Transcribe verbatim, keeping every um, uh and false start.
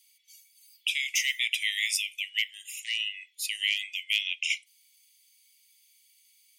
Two tributaries of the river from surround the village.